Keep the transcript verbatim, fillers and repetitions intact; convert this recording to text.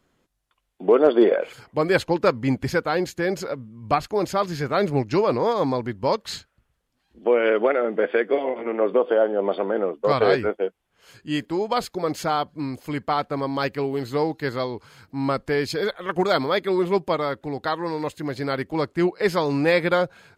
Buenos días. Bon dia, escolta, vint-i-set anys tens, vas començar als disset anys, molt jove, ¿no?, amb el beatbox. Pues bueno, empecé con unos doce años más o menos, doce, Carai. trece. I tu vas començar flipat amb en Michael Winslow, que és el mateix... Recordem, Michael Winslow, per col·locar-lo en el nostre imaginari col·lectiu, és el negre